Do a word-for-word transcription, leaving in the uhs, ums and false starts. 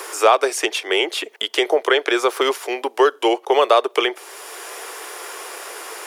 privatizada recentemente e quem comprou a empresa foi o fundo Bordeaux, comandado pelo